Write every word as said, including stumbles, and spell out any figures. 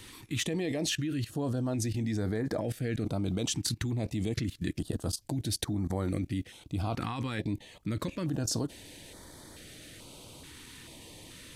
Ich stelle mir ganz schwierig vor, wenn man sich in dieser Welt aufhält und da mit Menschen zu tun hat, die wirklich, wirklich etwas Gutes tun wollen und die, die hart arbeiten. Und dann kommt man wieder zurück.